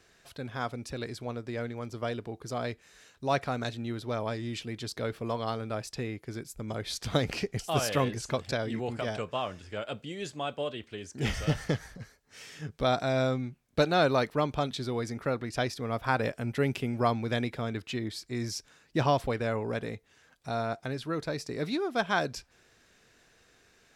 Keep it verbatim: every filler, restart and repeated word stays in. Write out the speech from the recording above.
Often have until it is one of the only ones available, because I, like I imagine you as well, I usually just go for Long Island iced tea because it's the most, like, it's the oh, strongest it's, cocktail you, you walk can up get. To a bar and just go, abuse my body, please, good sir. But, um, but no, like, rum punch is always incredibly tasty when I've had it, and drinking rum with any kind of juice is, you're halfway there already. Uh, and it's real tasty. Have you ever had...